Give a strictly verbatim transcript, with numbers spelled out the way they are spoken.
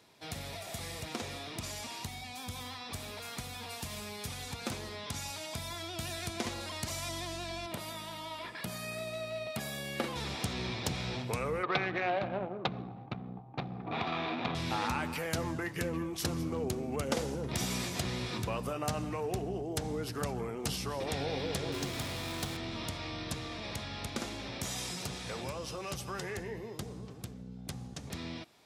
Where we began, I can't begin to know it, but then I know it's growing strong. It wasn't a spring